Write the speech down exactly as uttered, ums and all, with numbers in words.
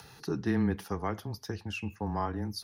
dem mit verwaltungstechnischen Formalien